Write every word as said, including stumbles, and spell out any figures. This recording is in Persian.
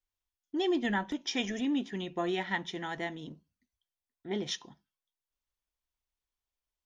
نمیدونم تو چجوری میتونی با یه همچین آدمی. ولش کن.